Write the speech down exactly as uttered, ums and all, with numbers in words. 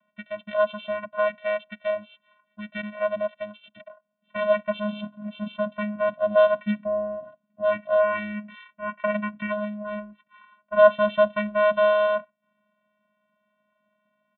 because we also started a podcast because we didn't have enough things to do. So like this is this is something that a lot of people like our age are kind of dealing with, but also something that uh